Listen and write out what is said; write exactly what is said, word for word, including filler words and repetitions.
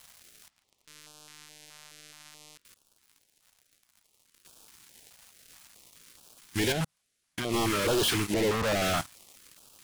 Mira, no, no, la verdad que yo no lo veo a...